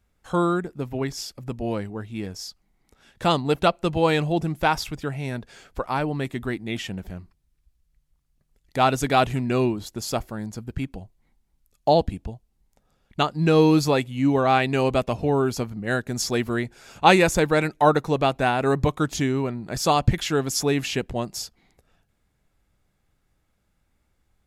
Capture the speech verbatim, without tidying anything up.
heard the voice of the boy where he is. Come, lift up the boy and hold him fast with your hand, for I will make a great nation of him. God is a God who knows the sufferings of the people, all people. Not knows like you or I know about the horrors of American slavery. Ah, yes, I've read an article about that or a book or two, and I saw a picture of a slave ship once.